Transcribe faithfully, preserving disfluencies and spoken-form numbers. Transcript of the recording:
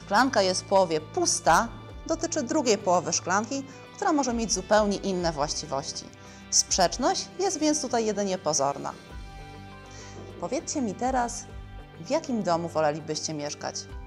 szklanka jest w połowie pusta, dotyczy drugiej połowy szklanki, która może mieć zupełnie inne właściwości. Sprzeczność jest więc tutaj jedynie pozorna. Powiedzcie mi teraz, w jakim domu wolelibyście mieszkać?